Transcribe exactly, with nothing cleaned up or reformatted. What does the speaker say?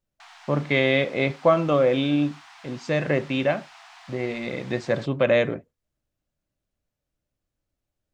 porque es cuando él, él se retira de, de ser superhéroe.